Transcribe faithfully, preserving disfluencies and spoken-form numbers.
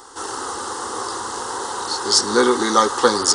So there's literally like planes.